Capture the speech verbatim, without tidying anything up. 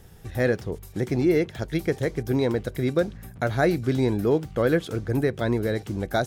हैरत हो, लेकिन ये एक हकीकत है कि दुनिया में तकरीबन अढ़ाई बिलियन लोग टॉयलेट्स और गंदे पानी वगैरह की निकासी